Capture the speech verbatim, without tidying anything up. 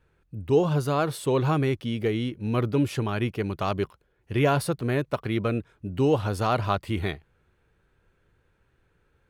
دو ہزار سولہ میں کی گئی مردم شماری کے مطابق ریاست میں تقریباً دو ہزار ہاتھی ہیں۔